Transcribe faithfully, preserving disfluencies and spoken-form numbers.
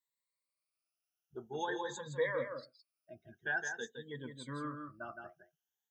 The boy was embarrassed and confessed that he had observed nothing.